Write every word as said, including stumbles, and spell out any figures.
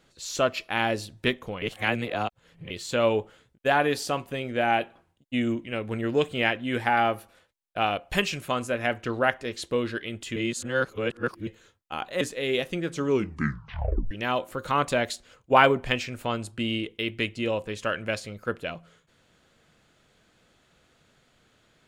such as Bitcoin. So that is something that you, you know, when you're looking at, you have uh, pension funds that have direct exposure into uh, is a, I think that's a really big deal. Now, for context, why would pension funds be a big deal if they start investing in crypto?